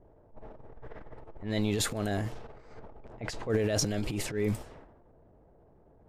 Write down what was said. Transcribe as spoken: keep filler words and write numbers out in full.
and then you just want to export it as an M P three.